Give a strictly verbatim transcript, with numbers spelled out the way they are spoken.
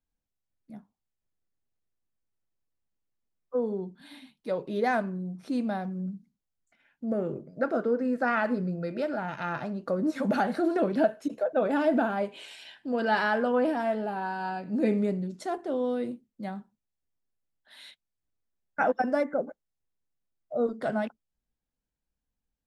Nhỉ? Ừ, kiểu ý là khi mà mở Double tutti ra thì mình mới biết là, à, anh ấy có nhiều bài không nổi thật, chỉ có nổi hai bài, một là Á Lôi, hai là Người miền núi chất thôi, nhỉ? Dạo gần đây cậu ừ, cậu nói